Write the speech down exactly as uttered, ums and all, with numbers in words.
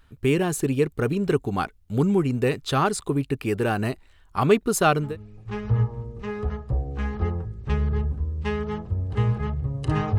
பேராசிரியர் பிரவீந்திர குமார் முன்மொழிந்த சார்ஸ் கொவிட்டுக்கு எதிரான அமைப்பு சார்ந்த